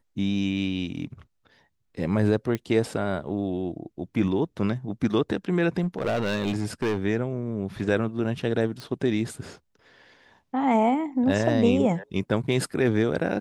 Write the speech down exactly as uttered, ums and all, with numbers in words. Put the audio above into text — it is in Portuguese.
E é, mas é porque essa o, o piloto, né? O piloto é a primeira temporada, né? Eles escreveram, fizeram durante a greve dos roteiristas. Ah, é? Não É, en- sabia. então quem escreveu era